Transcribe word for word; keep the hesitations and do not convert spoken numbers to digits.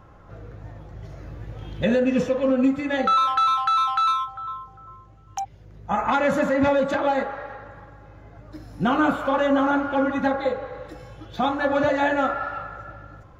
এদের নিজস্ব কোনো নীতি নেই। আর আরএসএস এইভাবে চালায়, নানা স্তরে নানান কমিটি থাকে, সামনে বোঝা যায় না।